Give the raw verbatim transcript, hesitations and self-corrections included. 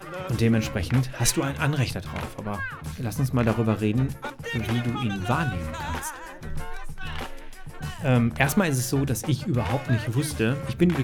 Und dementsprechend hast du ein Anrecht darauf. Aber lass uns mal darüber reden, wie du ihn wahrnehmen kannst. Ähm, erstmal ist es so, dass ich überhaupt nicht wusste, ich bin